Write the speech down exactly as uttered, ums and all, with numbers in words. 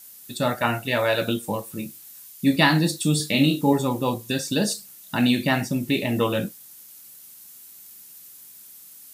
which are currently available for free. You can just choose any course out of this list and you can simply enroll in.